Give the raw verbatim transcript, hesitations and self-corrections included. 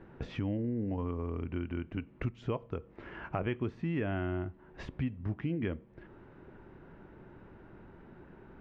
euh, de, de, de toutes sortes, avec aussi un speed booking.